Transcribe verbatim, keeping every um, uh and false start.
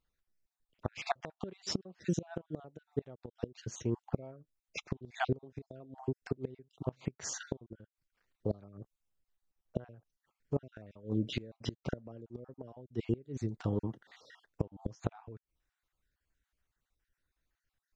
Acho que até por isso não fizeram nada mirabolante assim pra tipo, já não virar muito meio que uma ficção, né? Lá, é, é um dia de trabalho normal deles, então vamos mostrar o